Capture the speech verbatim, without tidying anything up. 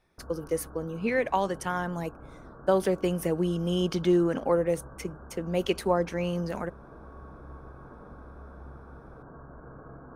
Schools of discipline. You hear it all the time, like, those are things that we need to do in order to to to make it to our dreams, in order